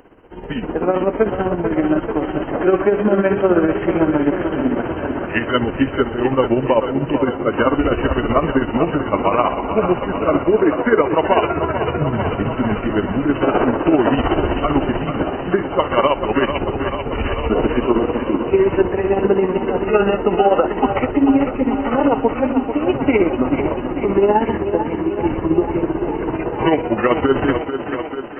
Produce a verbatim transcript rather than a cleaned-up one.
Eduardo, persona muy bien las cosas. Creo que es momento de decirle a Mario que se muere. Esa noticia de una bomba a punto de estallar de la que Fernández no se salvará. Como se salvó de ser atrapado. Un momento en el que Bermúdez resultó herido. A lo que diga, le sacará provecho. Necesito ver si tú quieres entregarme la invitación a tu boda. ¿Por qué tenías que dejarla? ¿Por qué no hiciste? Que me hagas también. No jugaste el